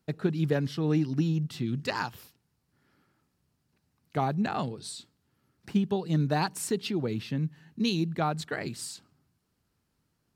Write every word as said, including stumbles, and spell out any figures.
that could eventually lead to death. God knows. People in that situation need God's grace.